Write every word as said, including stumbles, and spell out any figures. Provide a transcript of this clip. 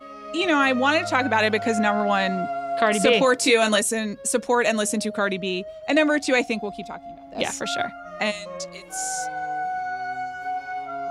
You know, I wanted to talk about it because number one, Cardi B. Support to and listen, support and listen to Cardi B. And number two, I think we'll keep talking about this. Yeah, for sure. And it's